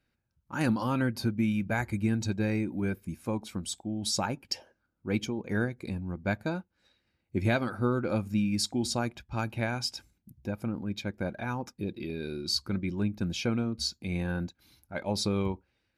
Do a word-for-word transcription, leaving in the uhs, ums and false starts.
I am honored to be back again today with the folks from School Psyched, Rachel, Eric, and Rebecca. If you haven't heard of the School Psyched podcast, definitely check that out. It is going to be linked in the show notes, and I also